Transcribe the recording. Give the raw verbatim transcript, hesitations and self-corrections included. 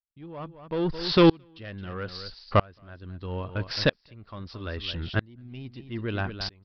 "You are both so generous," cries Madame Dor, accepting consolation, and immediately relapsing